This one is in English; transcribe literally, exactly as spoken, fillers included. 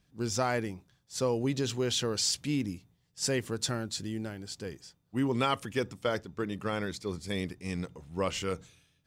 residing. So we just wish her a speedy, safe return to the United States. We will not forget the fact that Brittney Griner is still detained in Russia.